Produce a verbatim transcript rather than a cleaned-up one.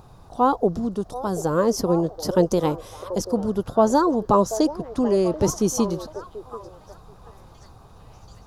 au bout de trois ans hein, sur, une, sur un terrain. Est-ce qu'au bout de trois ans, vous pensez que tous les pesticides...